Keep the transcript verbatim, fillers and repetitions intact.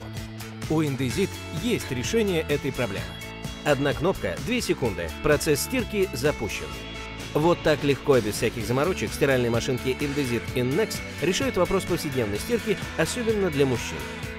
У Indesit есть решение этой проблемы. Одна кнопка, две секунды, процесс стирки запущен. Вот так легко и без всяких заморочек стиральные машинки Indesit InNex решают вопрос повседневной стирки, особенно для мужчин.